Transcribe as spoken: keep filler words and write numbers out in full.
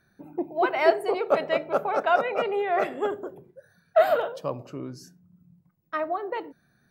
What else did you predict before coming in here? Tom Cruise. I want that